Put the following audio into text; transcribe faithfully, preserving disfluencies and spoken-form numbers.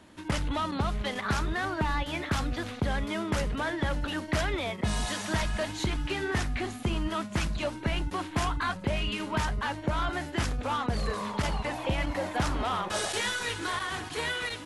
With my muffin, I'm the lion, I'm just stunning with my love glue gunning. Just like a chick in the casino, take your bank before I pay you out. I promise this promises. Check this hand cause I'm marvelous.